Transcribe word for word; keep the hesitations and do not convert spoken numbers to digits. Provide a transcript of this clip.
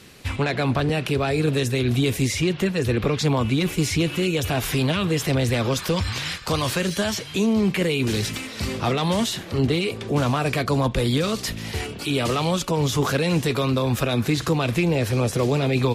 Una campaña que va a ir desde el diecisiete, desde el próximo diecisiete y hasta final de este mes de agosto, con ofertas increíbles. Hablamos de una marca como Peugeot y hablamos con su gerente, con don Francisco Martínez, nuestro buen amigo.